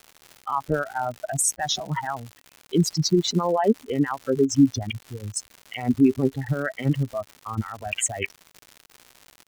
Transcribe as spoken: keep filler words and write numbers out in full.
Author of A Special Hell, Institutional Life in Alfreda's Eugenic Years, and we've linked to her and her book on our website.